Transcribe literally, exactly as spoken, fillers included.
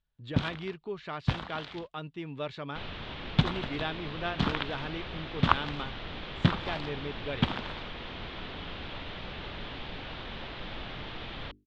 जहाँगीरको शासनकालको अन्तिम वर्षमा उनी बिरामी हुँदा नुरजहाँले उनको नाममा सिक्का निर्मित गरे।